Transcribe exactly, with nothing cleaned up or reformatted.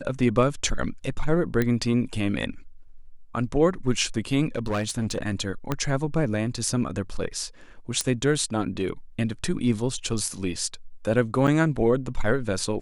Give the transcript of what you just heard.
of the above term, a pirate brigantine came in, on board which the king obliged them to enter, or travel by land to some other place, which they durst not do, and of two evils chose the least, that of going on board the pirate vessel